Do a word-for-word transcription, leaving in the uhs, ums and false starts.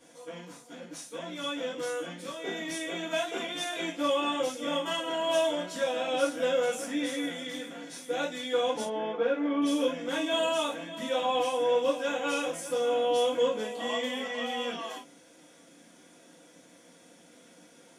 دنیای من تویی ولی دنیا منو کرده اسیر بدیامو به روم نیار بیا و دستامو بگیر